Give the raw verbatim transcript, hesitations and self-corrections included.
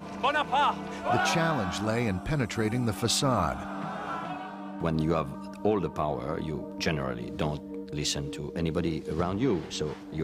Bonaparte! The challenge lay in penetrating the facade. When you have all the power, you generally don't listen to anybody around you, so you